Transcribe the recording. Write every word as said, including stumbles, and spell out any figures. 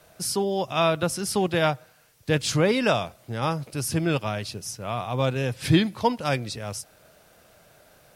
so, äh, das ist so der, der Trailer, ja, des Himmelreiches. Ja, aber der Film kommt eigentlich erst.